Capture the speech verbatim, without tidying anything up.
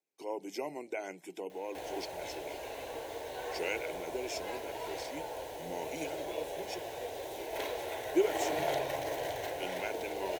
تا به جا مانده‌اند که تا به حال خشک نشدند. شاید از نظر شما در خورشید ماهی هم یافت می‌شود. ببخشید، این مرد